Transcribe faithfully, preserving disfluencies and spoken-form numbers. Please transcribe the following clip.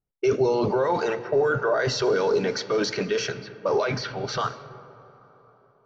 It will grow in poor dry soil in exposed conditions, but likes full sun.